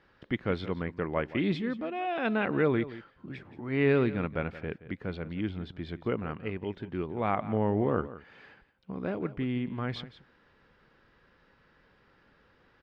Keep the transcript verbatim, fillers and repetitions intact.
because it'll make their life easier, but uh, not really. Who's really going to benefit because I'm using this piece of equipment? I'm able to do a lot more work. Well, that would be my